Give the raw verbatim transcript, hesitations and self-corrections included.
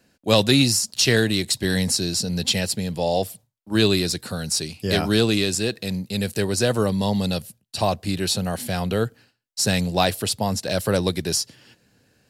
Well, these charity experiences and the chance to be involved really is a currency. Yeah. It really is it. And and if there was ever a moment of Todd Peterson, our founder, saying life responds to effort, I look at this